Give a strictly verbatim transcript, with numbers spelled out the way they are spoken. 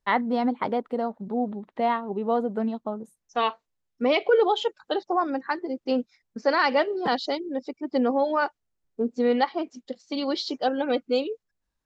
ساعات بيعمل حاجات كده وحبوب وبتاع وبيبوظ الدنيا خالص. صح. ما هي كل بشرة بتختلف طبعا من حد للتاني، بس انا عجبني عشان فكرة ان هو انت من ناحية انت بتغسلي وشك قبل ما تنامي،